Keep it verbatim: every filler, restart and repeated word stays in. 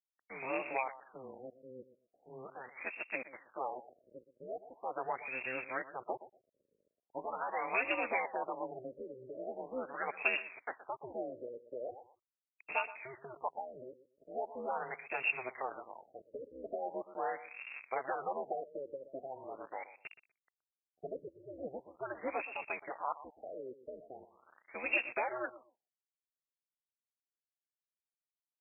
Leave that to to anticipate the stroke. What I want you to do is very simple. We're going to have a regular example that we're going to be doing. We're going to place a secondary gate here. About two feet behind you, what we are an extension of the terminal. So facing the ball this way, I've got another ball here that's behind the other ball. So this is, this is going to give us something to occupy your attention. So we get better